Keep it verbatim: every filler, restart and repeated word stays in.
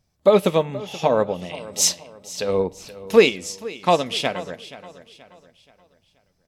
Both of them Both horrible of them names. Horrible. So, please, call them Shadowgrim.